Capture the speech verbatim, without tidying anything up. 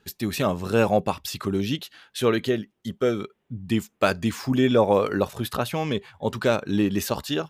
c'était aussi un vrai rempart psychologique sur lequel ils peuvent déf- pas défouler leur, euh, leur frustration, mais en tout cas les, les sortir